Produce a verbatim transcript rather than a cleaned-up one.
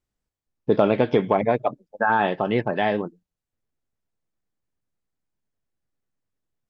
คือตอนนั้นก็เก็บไว้ก็กลับมาได้ตอนนี้ใส่ได้หมด